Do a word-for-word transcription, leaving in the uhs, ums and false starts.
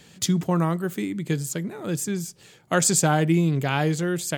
to pornography, because it's like, no, this is our society and guys are